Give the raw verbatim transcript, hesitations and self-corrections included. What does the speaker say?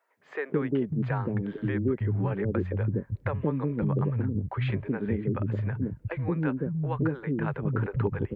ꯁꯦꯟꯗꯣꯏꯒꯤ ꯆꯥꯡ ꯂꯦꯞꯄꯒꯤ ꯋꯥꯔꯦꯞ ꯑꯁꯤꯗ ꯇꯝꯕ ꯉꯝꯗꯕ ꯑꯃꯅ ꯀꯨꯏꯁꯤꯟꯗꯨꯅ ꯂꯩꯔꯤꯕ ꯑꯁꯤꯅ ꯑꯩꯉꯣꯟꯗ ꯋꯥꯈꯜ ꯂꯩꯇꯥꯗꯕ ꯈꯔ ꯊꯣꯛꯍꯜꯂꯤ꯫